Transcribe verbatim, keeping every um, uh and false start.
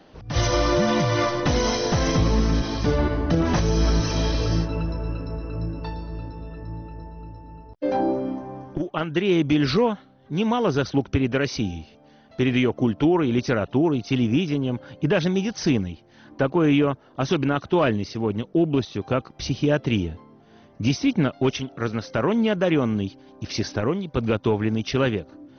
У Андрея Бельжо немало заслуг перед Россией, перед ее культурой, литературой, телевидением и даже медициной, такой ее особенно актуальной сегодня областью, как психиатрия. Действительно очень разносторонне одаренный и всесторонне подготовленный человек.